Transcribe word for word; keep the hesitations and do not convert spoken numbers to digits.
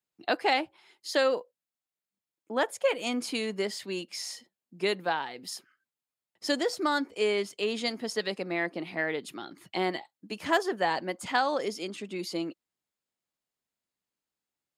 Okay. So let's get into this week's good vibes. So this month is Asian Pacific American Heritage Month. And because of that, Mattel is introducing